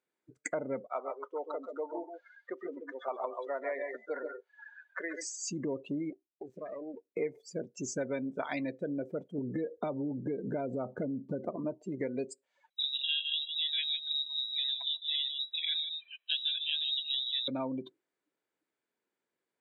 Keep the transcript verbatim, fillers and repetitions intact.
تقرب أبغتو كم جبرو كيف المكروسال أستراليا يقدر كريس سيدوتي إسرائيل إف ثلاثة وثلاثين عينة النفرت أبو غازا كم تتقمت يقلت ناولت